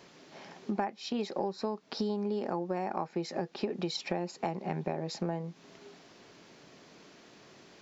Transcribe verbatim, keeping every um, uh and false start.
But she is also keenly aware of his acute distress and embarrassment.